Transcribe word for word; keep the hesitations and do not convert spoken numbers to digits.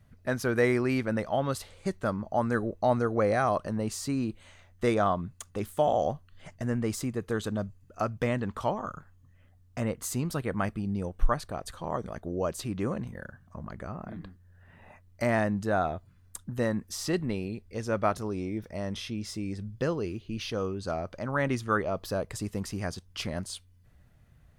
And so they leave, and they almost hit them on their on their way out, and they see they um they fall, and then they see that there's an ab- abandoned car, and it seems like it might be Neil Prescott's car. They're like, "What's he doing here? Oh my god!" Mm-hmm. And uh, then Sydney is about to leave, and she sees Billy. He shows up, and Randy's very upset because he thinks he has a chance